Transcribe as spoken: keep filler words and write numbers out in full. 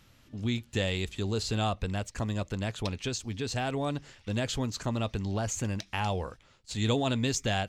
weekday if you listen up, and that's coming up the next one. It just we just had one. The next one's coming up in less than an hour. So you don't want to miss that.